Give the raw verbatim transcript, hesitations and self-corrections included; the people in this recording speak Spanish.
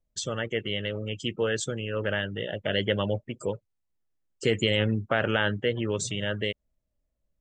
Persona que tiene un equipo de sonido grande, acá le llamamos pico, que tienen parlantes y bocinas de